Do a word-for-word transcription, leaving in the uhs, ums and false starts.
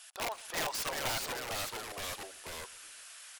Don't feel so bad.